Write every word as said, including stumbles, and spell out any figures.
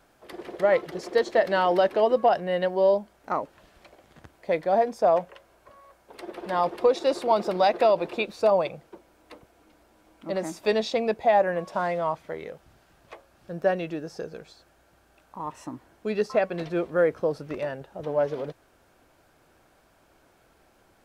Right, just stitch that now. Let go of the button and it will... Oh. Okay, go ahead and sew. Now push this once and let go, but keep sewing. And okay. It's finishing the pattern and tying off for you. And then you do the scissors. Awesome. We just happened to do it very close at the end. Otherwise it would have...